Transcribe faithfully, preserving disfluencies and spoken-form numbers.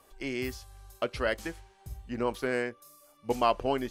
is attractive. You know what I'm saying? But my point is